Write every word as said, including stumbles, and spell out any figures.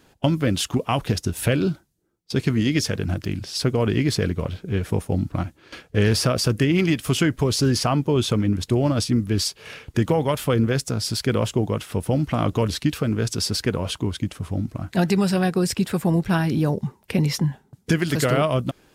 Omvendt skulle afkastet falde, så kan vi ikke tage den her del. Så går det ikke særlig godt øh, for Formapleje. Øh, så, så det er egentlig et forsøg på at sidde i samme båd som investorerne og sige, hvis det går godt for investor, så skal det også gå godt for Formapleje, og går det skidt for investor, så skal det også gå skidt for Formapleje. Og det må så være gået skidt for Formapleje i år, kan I sådan Det vil det forstå. gøre, og